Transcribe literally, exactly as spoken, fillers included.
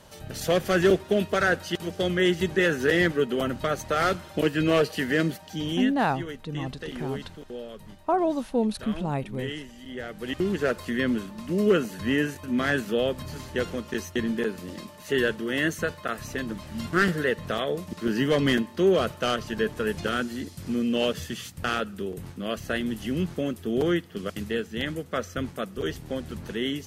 É só fazer o comparativo com o mês de dezembro do ano passado, onde nós tivemos quinhentos e oitenta e oito óbitos. Are all the forms complied with? No mês de abril já tivemos duas vezes mais óbitos que aconteceram em dezembro. Ou seja, a doença está sendo mais letal, inclusive aumentou a taxa de letalidade no nosso estado. Nós saímos de um vírgula oito lá em dezembro, passamos para dois vírgula três